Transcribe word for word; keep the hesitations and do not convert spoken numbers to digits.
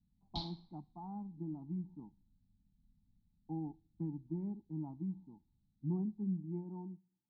para escapar del aviso o perder el aviso. No entendieron